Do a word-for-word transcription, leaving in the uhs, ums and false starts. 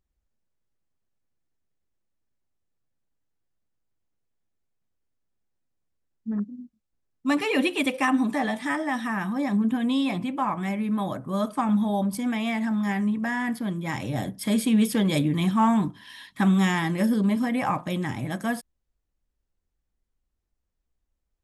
มัน มันก็อยู่ที่กิจกรรมของแต่ละท่านแหละค่ะเพราะอย่างคุณโทนี่อย่างที่บอกไงรีโมทเวิร์กฟอร์มโฮมใช่ไหมอะทำงานที่บ้านส่วนใหญ่อะใช้ชีวิตส่วนใหญ่อยู่ในห้องทำงานก็คือไม่ค่อยได้ออกไปไหนแล้วก็